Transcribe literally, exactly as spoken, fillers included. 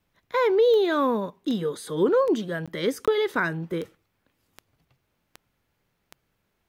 È mio! Io sono un gigantesco elefante.